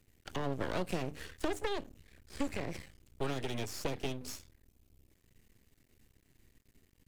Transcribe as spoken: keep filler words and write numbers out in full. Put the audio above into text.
Oliver. Okay. So it's not... Okay. We're not getting a second